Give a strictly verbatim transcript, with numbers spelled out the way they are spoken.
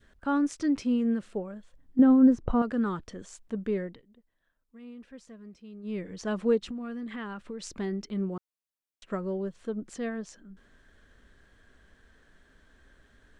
Constantine the Fourth, known as Pogonatus the Bearded, reigned for seventeen years, of which more than half were spent in one struggle with the Saracens.